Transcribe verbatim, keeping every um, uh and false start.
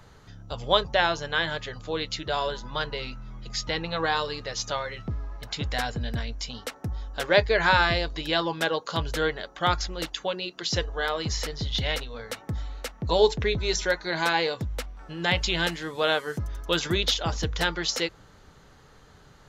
of one thousand nine hundred forty-two dollars Monday, extending a rally that started in two thousand nineteen. A record high of the yellow metal comes during an approximately twenty-eight percent rally since January. Gold's previous record high of nineteen hundred whatever was reached on September sixth.